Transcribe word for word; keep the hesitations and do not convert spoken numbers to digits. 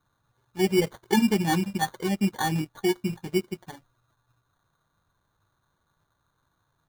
wurde jetzt umbenannt nach irgendeinem toten Politiker.